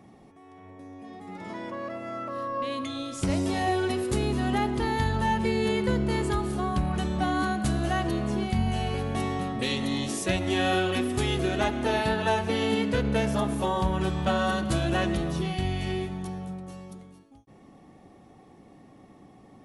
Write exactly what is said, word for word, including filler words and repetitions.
Béni Seigneur les fruits de la terre, la vie de tes enfants, le pain de l'amitié. Béni Seigneur les fruits de la terre, la vie de tes enfants, le pain de l'amitié.